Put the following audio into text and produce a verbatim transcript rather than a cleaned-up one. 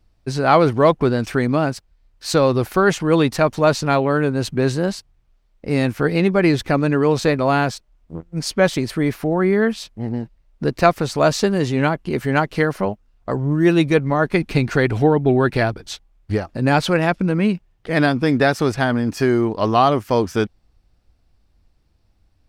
This is, I was broke within three months. So the first really tough lesson I learned in this business, and for anybody who's come into real estate in the last, especially three, four years, mm-hmm. the toughest lesson is you're not, if you're not careful, a really good market can create horrible work habits. Yeah. And that's what happened to me. And I think that's what's happening to a lot of folks that